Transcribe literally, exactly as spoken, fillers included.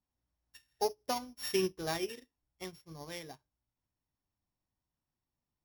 Upton Sinclair en su novela